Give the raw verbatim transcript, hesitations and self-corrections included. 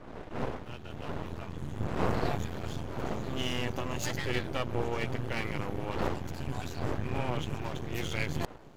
Да-да-да, вот там. Нет, она сейчас перед тобой, эта камера, вот. Можно, можно, езжай.